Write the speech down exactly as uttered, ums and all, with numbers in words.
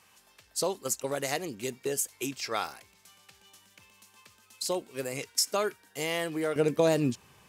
So let's go right ahead and give this a try. So we're going to hit start, and we are going to go ahead and